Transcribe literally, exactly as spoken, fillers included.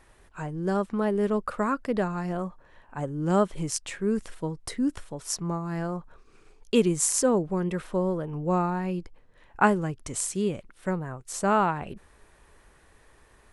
I love my little crocodile. I love his truthful, toothful smile. It is so wonderful and wide. I like to see it from outside.